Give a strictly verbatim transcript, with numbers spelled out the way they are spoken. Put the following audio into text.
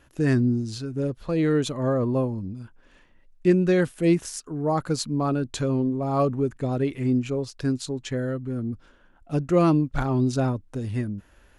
thins, the players are alone. In their faith's raucous monotone, loud with gaudy angels, tinsel cherubim, a drum pounds out the hymn.